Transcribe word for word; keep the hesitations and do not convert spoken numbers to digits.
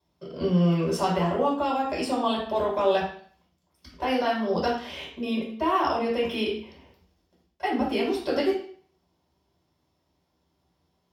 mm, saan tehdä ruokaa vaikka isommalle porukalle tai jotain muuta, niin tää on jotenkin, en mä tiedä, musta jotenkin